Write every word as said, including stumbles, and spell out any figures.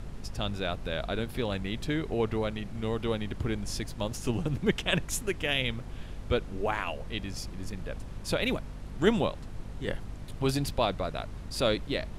There's tons out there. I don't feel I need to, or do I need, nor do I need to put in the six months to learn the mechanics of the game. But wow, it is it is in depth. So anyway, RimWorld, yeah, was inspired by that. So yeah,